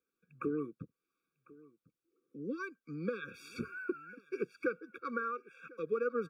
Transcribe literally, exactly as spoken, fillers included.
group. Group. What mess is going to come out of whatever's